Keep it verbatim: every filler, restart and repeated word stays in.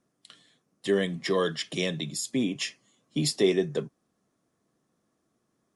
During George Gandy's speech, he stated the